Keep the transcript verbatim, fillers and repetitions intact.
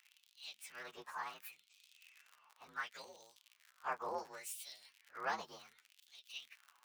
and some really good clients. And, and my goal, our goal was to run again. I think